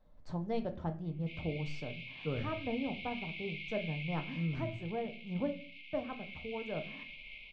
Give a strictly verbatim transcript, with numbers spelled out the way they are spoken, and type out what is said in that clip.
从那个团体里面脱身，他没有办法给你正能量，他只会你会被他们拖着